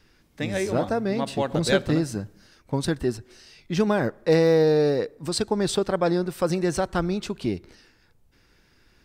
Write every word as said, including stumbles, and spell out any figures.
Tem aí Exatamente, uma, uma porta com aberta, certeza, né? Com certeza. E Gilmar, é, você começou trabalhando, fazendo exatamente o quê?